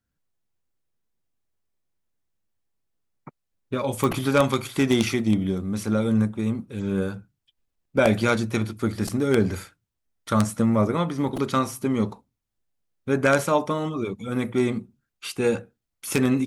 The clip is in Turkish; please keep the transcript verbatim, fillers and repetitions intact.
Ya o fakülteden fakülteye değişiyor diye biliyorum. Mesela örnek vereyim. e, belki Hacettepe Tıp Fakültesi'nde öyledir. Çan sistemi vardır ama bizim okulda çan sistemi yok. Ve dersi alttan alma da yok. Örnek vereyim işte senenin